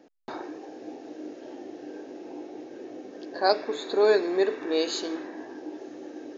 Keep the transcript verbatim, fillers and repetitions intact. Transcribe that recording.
как устроен мир плесень